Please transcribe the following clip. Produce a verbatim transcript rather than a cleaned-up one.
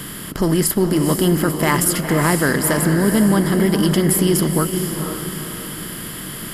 Police will be looking for fast drivers as more than one hundred agencies work